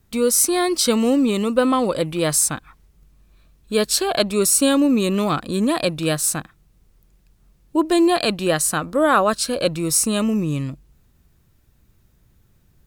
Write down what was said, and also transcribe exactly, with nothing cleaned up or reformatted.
Aduosia nkyɛmu mmienu bɛma wo aduasa. Yɛkyɛ aduosia mu mmienu a yenya aduasa. Wobenya aduasa bere a wakyɛ aduosia mu mmienu.